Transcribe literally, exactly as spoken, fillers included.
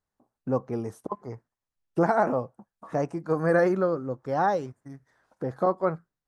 lo que les toque. Claro, que hay que comer ahí lo, lo que hay. Sí. Pescado con,